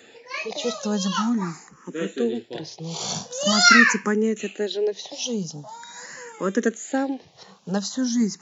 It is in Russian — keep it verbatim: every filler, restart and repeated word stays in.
Почувствовать боль, а потом проснуться. Смотрите, понять это же на всю жизнь. Вот этот сам на всю жизнь.